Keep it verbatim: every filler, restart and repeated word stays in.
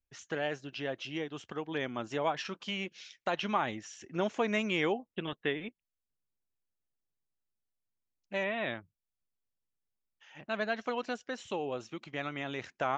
estresse do dia a dia e dos problemas. E eu acho que tá demais. Não foi nem eu que notei. É, na verdade foram outras pessoas, viu, que vieram me alertar.